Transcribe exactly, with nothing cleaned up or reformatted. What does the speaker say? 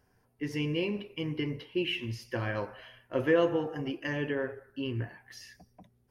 is a named indentation style available in the editor Emacs.